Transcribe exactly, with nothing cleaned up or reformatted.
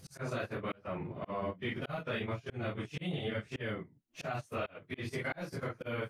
сказать об этом. Big Data и машинное обучение, они вообще часто пересекаются как-то